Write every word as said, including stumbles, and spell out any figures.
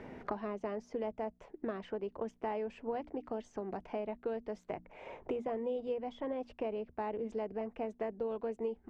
Székelyházán született, második osztályos volt, mikor Szombathelyre költöztek. tizennégy évesen egy kerékpár üzletben kezdett dolgozni,